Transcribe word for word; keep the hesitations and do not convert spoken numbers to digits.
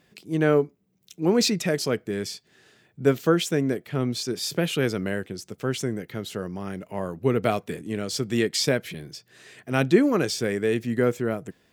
You know, when we see texts like this, the first thing that comes to, especially as Americans, the first thing that comes to our mind are, what about this? You know, so the exceptions. And I do want to say that if you go throughout the